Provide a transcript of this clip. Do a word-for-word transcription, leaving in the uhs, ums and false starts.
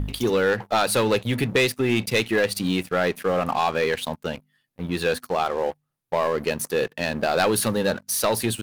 particular, uh, so like you could basically take your S T E T H, right, throw it on Aave or something, and use it as collateral, borrow against it, and uh, that was something that Celsius was